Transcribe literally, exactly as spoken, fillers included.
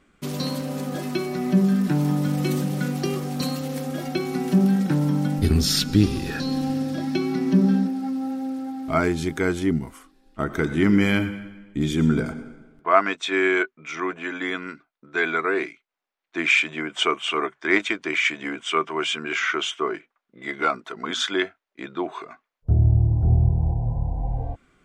Инспирия. Айзек Азимов. Академия и Земля. Памяти Джуди Лин Дель Рей. тысяча девятьсот сорок третий — тысяча девятьсот восемьдесят шестой. Гиганты мысли и духа.